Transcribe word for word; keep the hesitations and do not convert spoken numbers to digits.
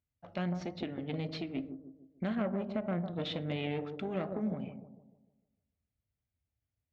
atandise ekirungi n'ekibi nahabweki abantu bashemereire kutuura kumwe.